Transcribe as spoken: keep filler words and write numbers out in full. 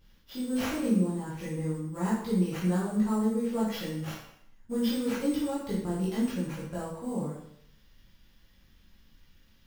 She was sitting one afternoon wrapped in these melancholy reflections when she was interrupted by the entrance of Belcour.